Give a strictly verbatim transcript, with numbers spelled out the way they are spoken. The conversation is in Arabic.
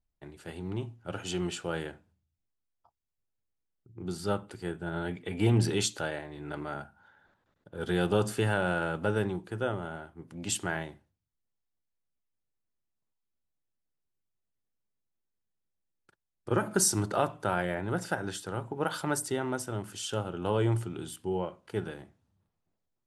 يعني فاهمني، اروح جيم شويه. بالظبط كده، انا جيمز قشطه يعني، انما الرياضات فيها بدني وكده ما ما بتجيش معايا. بروح بس متقطع يعني، بدفع الاشتراك وبروح خمس ايام مثلا في الشهر، اللي هو يوم في الاسبوع كده يعني.